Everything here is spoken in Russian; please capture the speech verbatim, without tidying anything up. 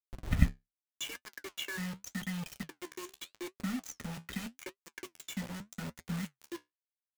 Чем отличается рейсер две тысячи девятнадцатого третьего две тысячи двадцатого?